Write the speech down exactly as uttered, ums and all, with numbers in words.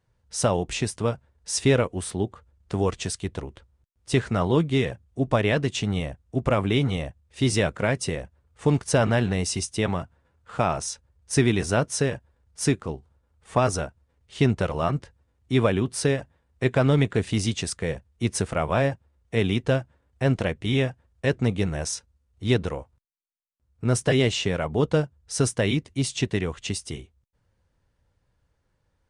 Сообщество, сфера услуг, творческий труд. Технология, упорядочение, управление, физиократия, функциональная система, хаос, цивилизация, цикл, фаза, хинтерланд, эволюция, экономика физическая и цифровая, элита, энтропия, этногенез, ядро. Настоящая работа состоит из четырех частей.